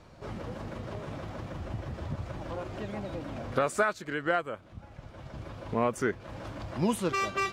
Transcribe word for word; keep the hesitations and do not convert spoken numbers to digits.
Красавчик, ребята. Молодцы. Мусорка.